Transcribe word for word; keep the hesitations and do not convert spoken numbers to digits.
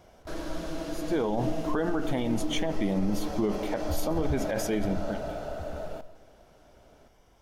Still, Krim retains champions who have kept some of his essays in print.